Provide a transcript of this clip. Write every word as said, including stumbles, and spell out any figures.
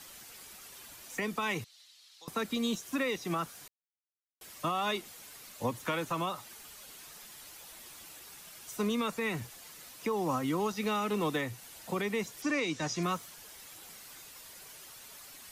先輩、お先に失礼します。はーい、お疲れ様。すみません。今日は用事があるので、これで失礼いたします。